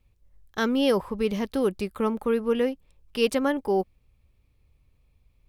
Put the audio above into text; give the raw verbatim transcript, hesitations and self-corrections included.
আমি এই অসুবিধাটো অতিক্ৰম কৰিবলৈ কেইটামান কৌশল